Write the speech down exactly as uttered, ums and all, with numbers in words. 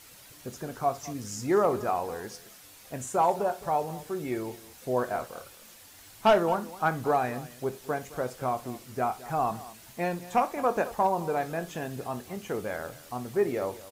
that's going to cost you zero dollars and solve that problem for you forever. Hi everyone, I'm Brian with French Press Coffee dot com, and talking about that problem that I mentioned on the intro there, on the video,